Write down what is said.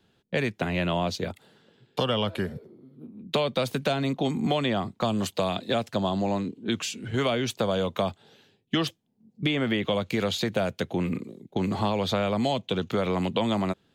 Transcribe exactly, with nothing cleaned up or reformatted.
Erittäin hieno asia. Todellakin. Toivottavasti tämä niin kuin monia kannustaa jatkamaan. Mulla on yksi hyvä ystävä, joka just viime viikolla kirjosi sitä, että kun, kun haluaisi ajella moottoripyörällä, mutta ongelmana